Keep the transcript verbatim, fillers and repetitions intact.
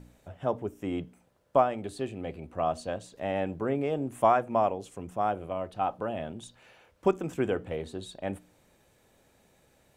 help with the buying decision-making process and bring in five models from five of our top brands, put them through their paces, and